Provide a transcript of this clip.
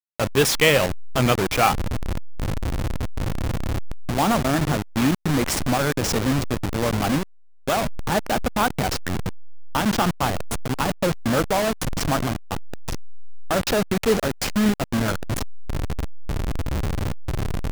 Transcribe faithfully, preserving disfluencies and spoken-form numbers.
of this scale another shot. Want to learn how you can make smarter decisions with your money? Well, I've got the podcast for you. I'm Sean Pyatt, and I host NerdWallet's Smart Money Podcast. Our show features our team of nerds